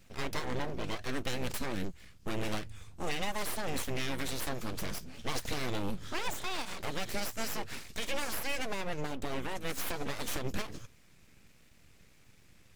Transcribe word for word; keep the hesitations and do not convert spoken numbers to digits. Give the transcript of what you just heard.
I don't remember there ever being a time when we're like, oh, you know those songs from the Eurovision Song Contest? Let's play them all. Where's that? Oh, because there's a... Did you not see the man with Moldova with song about a trumpet?